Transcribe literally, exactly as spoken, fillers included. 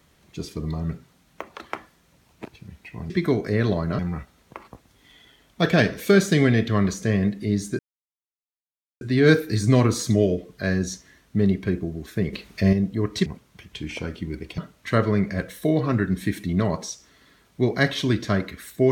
just for the moment. Try typical airliner camera. Okay, first thing we need to understand is that the Earth is not as small as many people will think, and your tip, not be too shaky with the camera, traveling at four hundred fifty knots will actually take forty